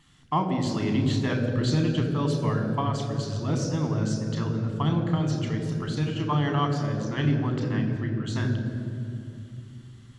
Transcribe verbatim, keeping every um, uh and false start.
Obviously, at each step, the percentage of feldspar and phosphorus is less and less until in the final concentrates, the percentage of iron oxide is ninety-one to ninety-three percent.